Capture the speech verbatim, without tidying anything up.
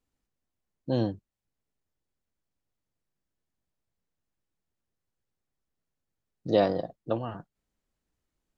Ừ. Dạ dạ đúng rồi.